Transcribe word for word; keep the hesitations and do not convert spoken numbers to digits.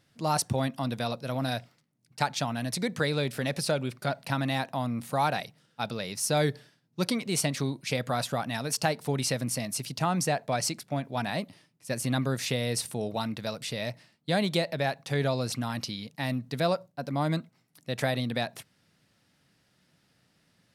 last point on Develop that I want to touch on, and it's a good prelude for an episode we've got coming out on Friday, I believe. So looking at the Essential share price right now, let's take forty-seven cents. If you times that by six point one eight, because that's the number of shares for one Develop share, you only get about two dollars ninety. And Develop at the moment, they're trading at about